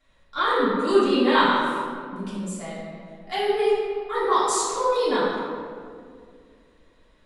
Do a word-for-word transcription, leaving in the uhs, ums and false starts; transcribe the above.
I'm good enough, the king said. Only I'm not strong enough.